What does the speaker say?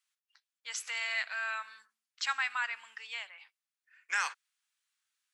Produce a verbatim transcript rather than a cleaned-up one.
Este um, cea mai mare mângâiere. Now,